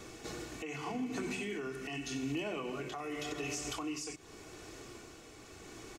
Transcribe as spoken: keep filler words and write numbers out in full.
a home computer and no Atari twenty-six